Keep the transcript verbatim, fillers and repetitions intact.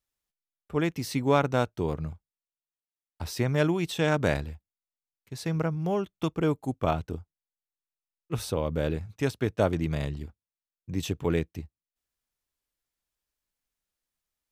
Poletti si guarda attorno. Assieme a lui c'è Abele, che sembra molto preoccupato. «Lo so, Abele, ti aspettavi di meglio», dice Poletti.